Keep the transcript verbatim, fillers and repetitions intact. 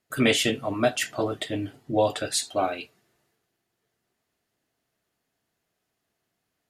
Commission on Metropolitan Water Supply.